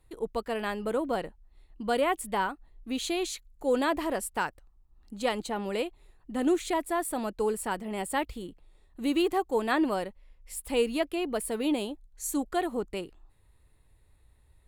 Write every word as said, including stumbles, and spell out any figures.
उपकरणांबरोबर, बऱ्याचदा विशेष कोनाधार असतात, ज्यांच्यामुळे धनुष्याचा समतोल साधण्यासाठी विविध कोनांवर स्थैर्यके बसविणे सुकर होते.